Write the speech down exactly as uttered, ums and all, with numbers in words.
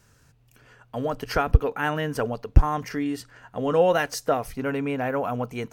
I want the tropical islands. I want the palm trees. I want all that stuff. You know what I mean? I don't. I want the